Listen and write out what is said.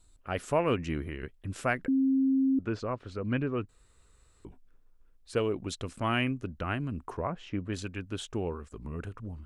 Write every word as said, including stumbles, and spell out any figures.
I followed you here. In fact, this office a minute ago. So it was to find the diamond cross you visited the store of the murdered woman.